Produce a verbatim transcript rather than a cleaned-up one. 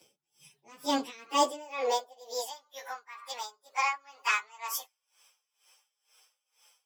La fiancata è generalmente divisa in più compartimenti per aumentarne la sicurezza.